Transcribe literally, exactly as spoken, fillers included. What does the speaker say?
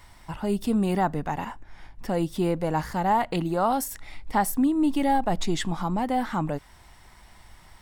هایی که میره ببره تا ای که بالاخره الیاس تصمیم میگیره به چشم محمد همراه